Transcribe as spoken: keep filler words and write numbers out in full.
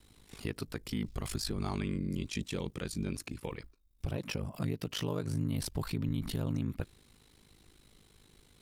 Je to taký profesionálny ničiteľ prezidentských volieb. Prečo? Je to človek s nespochybniteľným